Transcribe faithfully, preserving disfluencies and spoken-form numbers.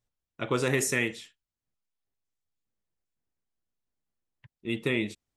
A coisa recente. Entende?